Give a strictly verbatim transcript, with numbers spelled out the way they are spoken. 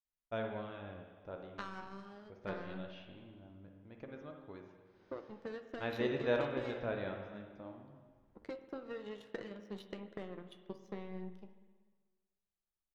Taiwan é, tá ali Ah, encostadinha tá. na China, me- meio que a mesma coisa. Pô, que Mas interessante. eles E o que eram que, vegetarianos, né? Então, o que que tu viu de diferença de tempero? Tipo, você... que-